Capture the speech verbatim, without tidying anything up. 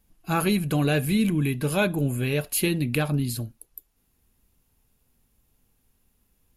arrive dans la ville où les Dragons Verts tiennent garnison.